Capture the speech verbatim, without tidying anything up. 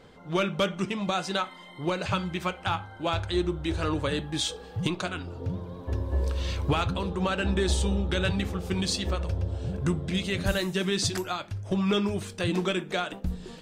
wal baddu him basina wal hambi fadda waaqayyo dubbi kana nufa ebbis hin kanan waaqa hunduma dandeessu galanni fulfinni sifato dubbi ke kanan jabeessinu dhaab humna nuuf tay nu gargaari